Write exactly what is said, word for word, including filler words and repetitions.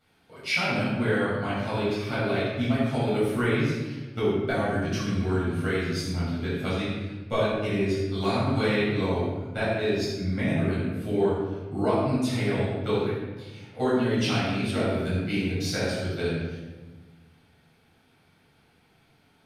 China, where my colleagues highlight, you might call it a phrase, though boundary between word and phrase is sometimes a bit fuzzy, but it is lan wei lo. That is Mandarin for rotten tail building. Ordinary Chinese, rather than being obsessed with the